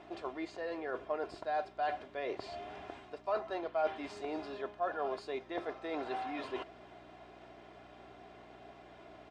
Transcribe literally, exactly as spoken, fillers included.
to resetting your opponent's stats back to base. The fun thing about these scenes is your partner will say different things if you use the